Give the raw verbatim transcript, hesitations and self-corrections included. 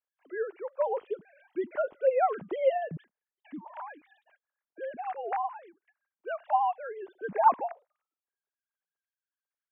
spiritual fellowship because they are dead to Christ. They're not alive. Their father is the devil.